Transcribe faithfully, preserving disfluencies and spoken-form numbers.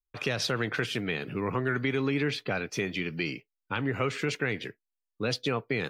podcast serving Christian men who are hungry to be the leaders God intends you to be. I'm your host, Chris Granger. Let's jump in.